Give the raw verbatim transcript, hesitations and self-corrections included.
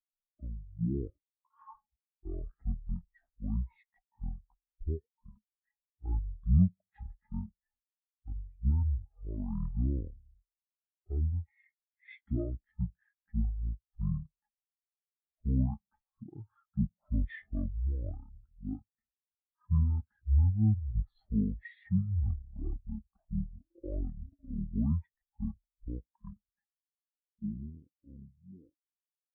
a watch out of its waistcoat pocket and looked at it, and then hurried on. Alice started to her feet, for it flashed across her mind that she had never before seen a rabbit with either a waistcoat pocket or a watch.